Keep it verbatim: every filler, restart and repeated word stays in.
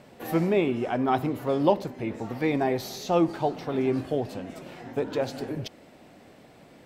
For me, and I think for a lot of people, the V and A is so culturally important that just